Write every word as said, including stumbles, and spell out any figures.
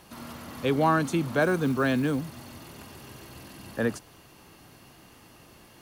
A warranty better than brand new. An ex